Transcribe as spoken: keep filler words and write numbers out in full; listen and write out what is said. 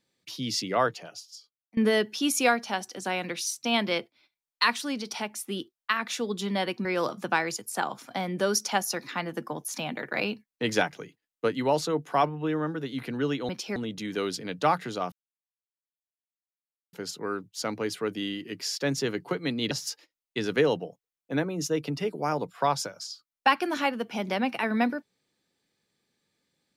P C R tests. And the P C R test, as I understand it, actually detects the actual genetic material of the virus itself. And those tests are kind of the gold standard, right? Exactly. But you also probably remember that you can really only Material. do those in a doctor's office or someplace where the extensive equipment needed is available. And that means they can take a while to process. Back in the height of the pandemic, I remember